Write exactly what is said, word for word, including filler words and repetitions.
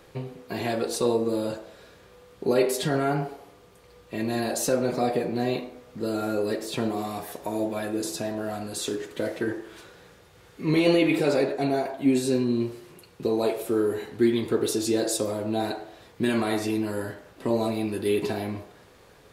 I have it so the lights turn on, and then at seven o'clock at night the lights turn off, all by this timer on the surge protector. Mainly because I, I'm not using the light for breeding purposes yet, so I'm not minimizing or prolonging the daytime